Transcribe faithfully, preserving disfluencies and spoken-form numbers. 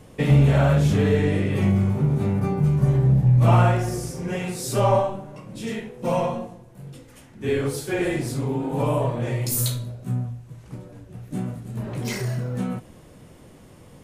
Viajei, mas nem só de pó Deus fez o homem.